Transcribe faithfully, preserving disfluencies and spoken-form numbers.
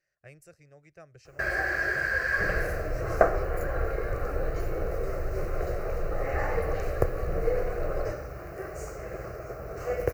האם צריך לנהוג איתם בשנות?